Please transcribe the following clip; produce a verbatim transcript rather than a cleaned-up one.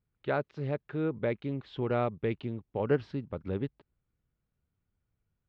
کیٛاہ ژٕ ہٮ۪کہٕ کھہ بیکنگ سوڈا بیکنگ پاوڈر سۭتۍ بدلٲوِتھ؟